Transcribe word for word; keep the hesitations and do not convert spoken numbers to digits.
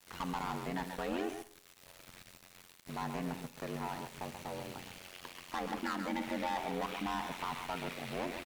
تحمر عندنا كويس وبعدين نحط لها الصلصه والميه. طيب احنا عندنا كده اللحمه اتعصجت اهي